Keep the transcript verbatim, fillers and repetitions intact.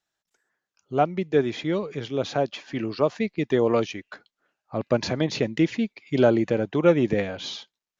L'àmbit d'edició és l'assaig filosòfic i teològic, el pensament científic i la literatura d'idees.